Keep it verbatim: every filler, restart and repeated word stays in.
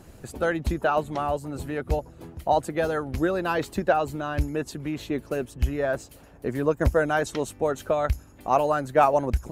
It's thirty-two thousand miles in this vehicle. Altogether, really nice two thousand nine Mitsubishi Eclipse G S. If you're looking for a nice little sports car, Autoline's got one with